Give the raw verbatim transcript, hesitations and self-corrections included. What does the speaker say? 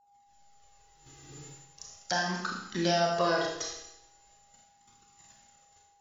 танк леопард.